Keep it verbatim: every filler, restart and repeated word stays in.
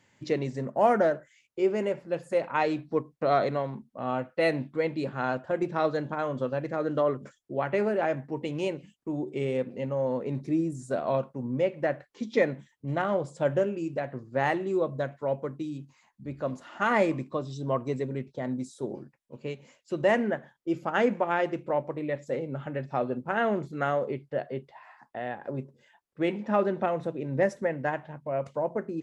is in order, even if, let's say, I put, uh, you know, uh, ten, twenty, thirty thousand pounds or thirty thousand dollars, whatever I'm putting in to, uh, you know, increase or to make that kitchen, now suddenly that value of that property becomes high because it's mortgageable, it can be sold. Okay. So then if I buy the property, let's say in one hundred thousand pounds, now it, uh, it uh, with twenty thousand pounds of investment, that uh, property